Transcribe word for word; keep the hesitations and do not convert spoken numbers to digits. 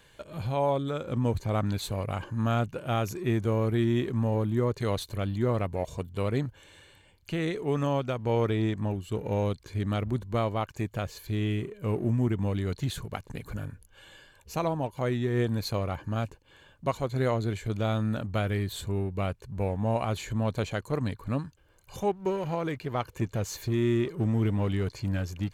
حال محترم نثار احمد از اداره مالیات استرالیا را با خود داریم که اونا درباره موضوعات مربوط به وقت تصفیه امور مالیاتی صحبت میکنن. سلام آقای نثار احمد، به خاطر حاضر شدن برای صحبت با ما از شما تشکر میکنم. خب حالی که وقت تصفیه امور مالیاتی نزدیک